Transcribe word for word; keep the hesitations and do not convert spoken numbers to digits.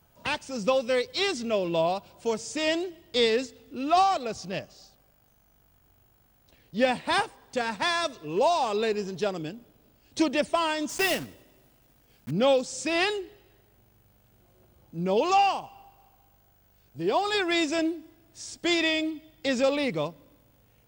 acts as though there is no law, for sin is lawlessness. You have to have law, ladies and gentlemen, to define sin. No sin, no law. The only reason speeding is illegal